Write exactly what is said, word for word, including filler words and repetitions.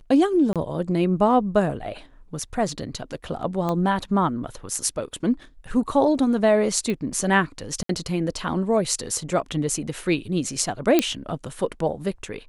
A young lord named Bob Burleigh was president of the club, while Matt Monmouth was the spokesman, who called on the various students and actors to entertain the town roysters who dropped in to see the free and easy celebration of the football victory.